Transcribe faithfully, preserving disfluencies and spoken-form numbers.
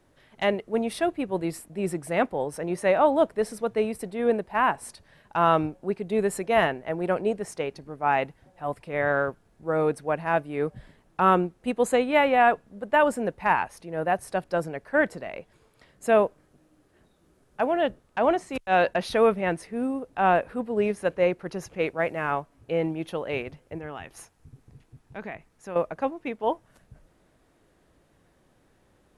And when you show people these, these examples and you say, oh, look, this is what they used to do in the past. Um, we could do this again, and we don't need the state to provide health care, roads, what have you. Um, people say, yeah, yeah, but that was in the past. You know, that stuff doesn't occur today. So I want to I want to see a, a show of hands who, uh, who believes that they participate right now in mutual aid in their lives. Okay, so a couple people.